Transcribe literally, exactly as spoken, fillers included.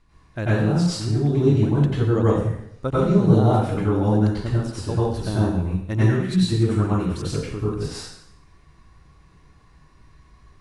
At last the old lady went to her brother, but he only laughed at her long attempts to help his family and refused to give her money for such a purpose.